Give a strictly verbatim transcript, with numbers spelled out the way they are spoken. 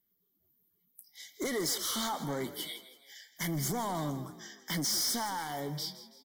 It is heartbreaking and wrong and sad